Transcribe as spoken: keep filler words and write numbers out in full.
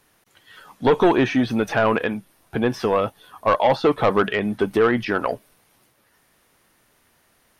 Local issues in the town and peninsula are also covered in "The Derry Journal".